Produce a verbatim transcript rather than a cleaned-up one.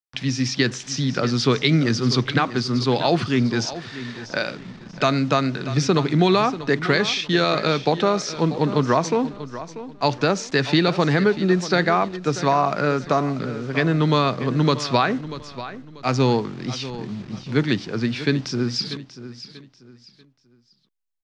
wie sich jetzt zieht, also so eng ist und so knapp ist und so aufregend ist. Äh, dann, dann, wisst ihr noch Imola, der Crash hier, äh, Bottas und, und, und Russell? Auch das, der Fehler von Hamilton, den es da gab, das war äh, dann äh, Rennen Nummer, Nummer zwei. Also ich, ich wirklich, also ich finde